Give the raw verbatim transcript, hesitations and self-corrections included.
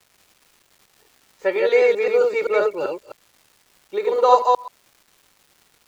Secondly, we use C plus plus. Click on the